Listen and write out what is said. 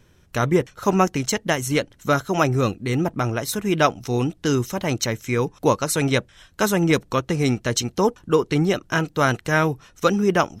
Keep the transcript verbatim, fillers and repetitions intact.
Cá biệt không mang tính chất đại diện và không ảnh hưởng đến mặt bằng lãi suất huy động vốn từ phát hành trái phiếu của các doanh nghiệp. Các doanh nghiệp có tình hình tài chính tốt, độ tín nhiệm an toàn cao vẫn huy động